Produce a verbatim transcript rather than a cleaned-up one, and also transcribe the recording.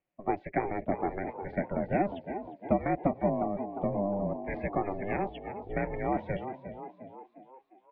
βασικά μέτωπα στις εκλογές, το μέτωπο του, της οικονομίας με μειώσεις